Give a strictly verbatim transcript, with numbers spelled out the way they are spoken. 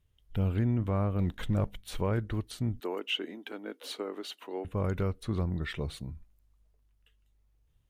Darin waren knapp zwei Dutzend deutsche Internet-Service-Provider zusammengeschlossen.